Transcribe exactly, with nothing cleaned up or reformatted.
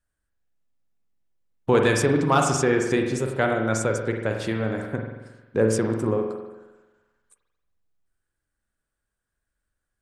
Pô, deve ser muito massa ser cientista ficar nessa expectativa, né? Deve ser muito louco.